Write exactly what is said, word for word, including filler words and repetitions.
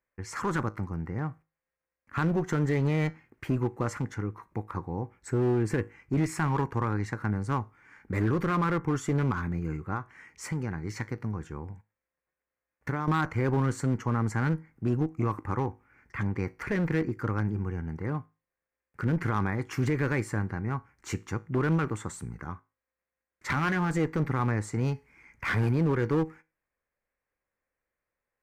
사로잡았던 건데요. 한국전쟁의 비극과 상처를 극복하고 슬슬 일상으로 돌아가기 시작하면서 멜로드라마를 볼 수 있는 마음의 여유가 생겨나기 시작했던 거죠. 드라마 대본을 쓴 조남사는 미국 유학파로 당대 트렌드를 이끌어간 인물이었는데요. 그는 드라마에 주제가가 있어야 한다며 직접 노랫말도 썼습니다. 장안의 화제였던 드라마였으니 당연히 노래도